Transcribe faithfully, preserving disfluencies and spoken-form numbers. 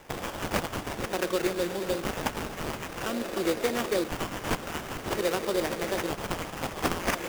Está recorriendo el mundo y decenas de autos debajo de las metas de